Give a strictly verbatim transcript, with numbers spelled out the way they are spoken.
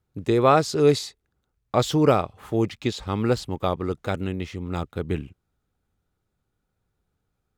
دیواس ٲسۍ اسورا فوج کِس حملس مُقابلہٕ کرنہٕ نِش ناقٲبِل۔